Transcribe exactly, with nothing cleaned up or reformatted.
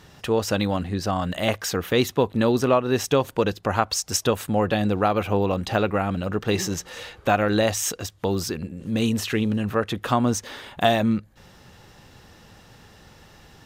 To us, anyone who's on X or Facebook knows a lot of this stuff, but it's perhaps the stuff more down the rabbit hole on Telegram and other places that are less, I suppose, mainstream in inverted commas. Um,